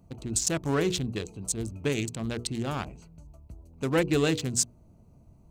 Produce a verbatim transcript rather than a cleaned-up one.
to separation distances based on their T Is. The regulations